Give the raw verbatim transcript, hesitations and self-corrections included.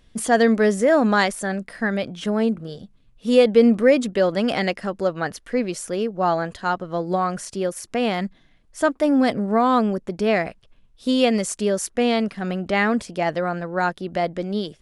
In southern Brazil, my son Kermit joined me. He had been bridge building, and a couple of months previously, while on top of a long steel span, something went wrong with the derrick, he and the steel span coming down together on the rocky bed beneath.